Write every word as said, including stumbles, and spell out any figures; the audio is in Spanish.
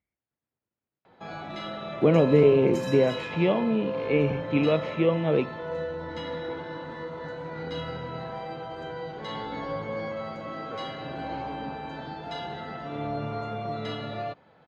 Bueno, de, de acción, eh, estilo acción, a ver.